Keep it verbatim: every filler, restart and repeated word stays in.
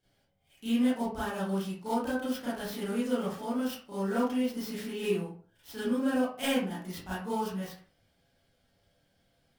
Είναι ο παραγωγικότατος κατά συρροή δολοφόνος ολόκληρης της Ιφιλίου, στο νούμερο ένα της παγκόσμιας